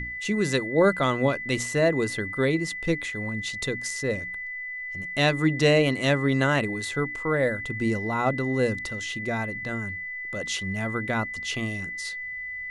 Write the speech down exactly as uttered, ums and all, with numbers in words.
She was at work on what they said was her greatest picture when she took sick. And every day and every night it was her prayer to be allowed to live till she got it done. But she never got the chance.